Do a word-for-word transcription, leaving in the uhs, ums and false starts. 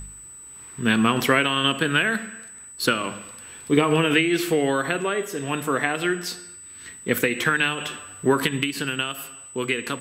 And that mounts right on up in there. So we got one of these for headlights and one for hazards. If they turn out working decent enough, we'll get a couple